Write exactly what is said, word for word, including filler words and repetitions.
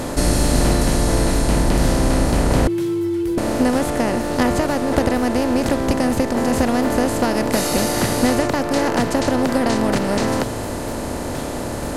नमस्कार. आजच्या बातमीपत्रामध्ये मी तृप्ती कंसे तुमच्या सर्वांचं स्वागत करते. नजर टाकूया आजच्या प्रमुख घडामोडींवर.